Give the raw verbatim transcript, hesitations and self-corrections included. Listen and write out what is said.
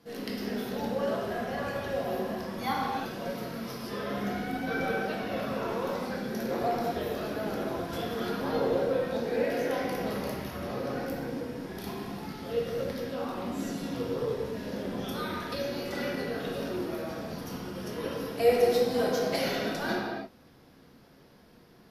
Evet, açılıyor.